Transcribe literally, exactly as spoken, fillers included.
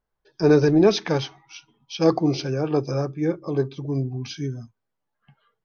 En determinats casos s'ha aconsellat la teràpia electroconvulsiva.